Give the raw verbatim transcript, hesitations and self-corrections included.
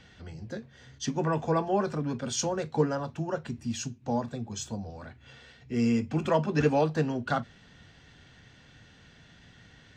Si comprano con l'amore tra due persone, con la natura che ti supporta in questo amore. E purtroppo delle volte non capita.